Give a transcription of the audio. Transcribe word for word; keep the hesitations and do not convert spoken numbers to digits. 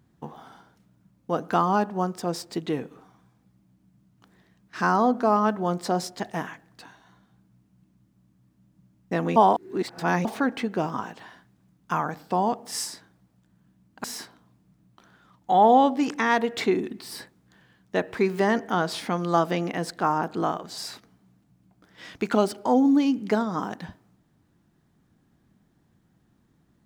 what God wants us to do, how God wants us to act, then we offer to God our thoughts, all the attitudes that prevent us from loving as God loves. Because only God